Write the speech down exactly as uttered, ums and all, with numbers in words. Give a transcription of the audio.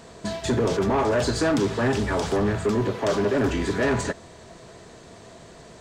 To build the Model S assembly plant in California for new Department of Energy's Advanced